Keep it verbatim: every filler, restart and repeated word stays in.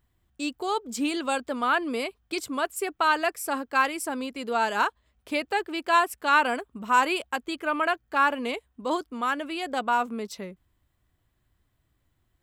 इकोप झील वर्तमानमे किछु मत्स्यपालक सहकारी समिति द्वारा खेतक विकास कारण भारी अतिक्रमणक कारणेँ बहुत मानवीय दबावमे छै।